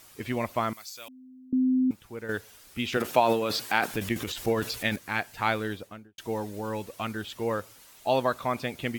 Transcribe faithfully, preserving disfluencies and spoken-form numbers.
If you want to find myself on Twitter, be sure to follow us at the Duke of Sports and at Tyler's underscore world underscore. All of our content can be